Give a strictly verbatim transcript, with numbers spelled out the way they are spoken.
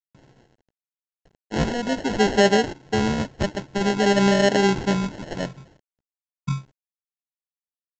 Errores sucesores son los factores de la nueva revisión necesaria.